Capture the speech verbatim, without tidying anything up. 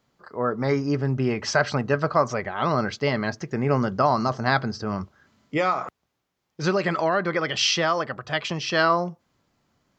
or it may even be exceptionally difficult. It's like, I don't understand, man. I stick the needle in the doll and nothing happens to him. Yeah. Is there like an aura? Do I get like a shell, like a protection shell?